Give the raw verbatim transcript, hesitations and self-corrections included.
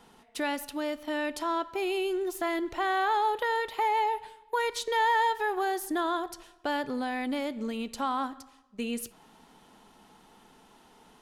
dressed with her toppings and powdered hair, which never was not, but learnedly taught these